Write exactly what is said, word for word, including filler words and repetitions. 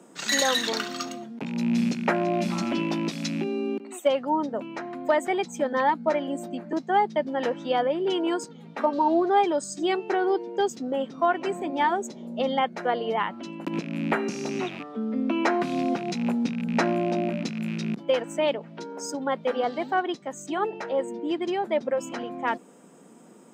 Plomo. Segundo, fue seleccionada por el Instituto de Tecnología de Illinois como uno de los cien productos mejor diseñados en la actualidad. Tercero, su material de fabricación es vidrio de borosilicato.